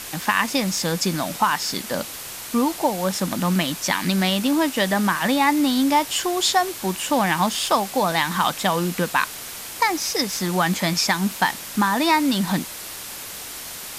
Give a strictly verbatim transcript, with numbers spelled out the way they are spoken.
发现蛇颈龙化石的。如果我什么都没讲，你们一定会觉得玛丽安妮应该出身不错，然后受过良好教育，对吧？但事实完全相反，玛丽安妮很